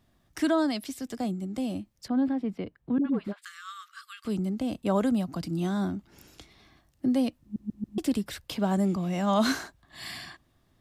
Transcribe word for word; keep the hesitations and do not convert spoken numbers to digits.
그런 에피소드가 있는데 저는 사실 이제 울고 있었어요. 막 울고 있는데 여름이었거든요. 근데 애들이 그렇게 많은 거예요.